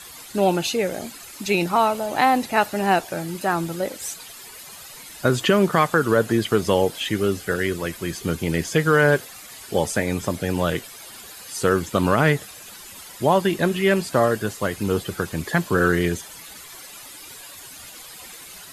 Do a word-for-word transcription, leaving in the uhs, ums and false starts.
Norma Shearer, Jean Harlow, and Katharine Hepburn down the list. As Joan Crawford read these results, she was very likely smoking a cigarette while saying something like, "Serves them right." While the M G M star disliked most of her contemporaries,